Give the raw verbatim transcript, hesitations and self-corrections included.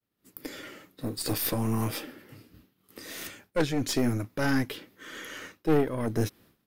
That stuff falling off. As you can see on the back, they are the